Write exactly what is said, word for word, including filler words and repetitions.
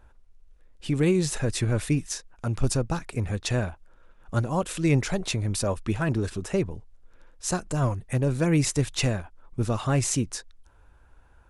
He raised her to her feet and put her back in her chair, and artfully entrenching himself behind a little table, sat down in a very stiff chair with a high seat.